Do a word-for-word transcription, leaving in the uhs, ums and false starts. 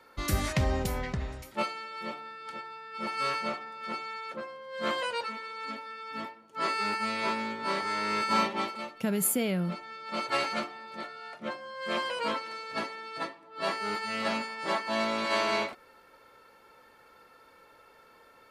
Cabeceo.